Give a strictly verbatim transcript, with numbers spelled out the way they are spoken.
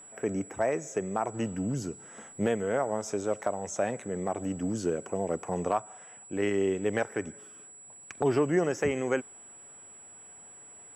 mercredi treize et mardi douze, même heure, hein, seize heures quarante-cinq, mais mardi douze, et après on reprendra les, les mercredis. Aujourd'hui, on essaye une nouvelle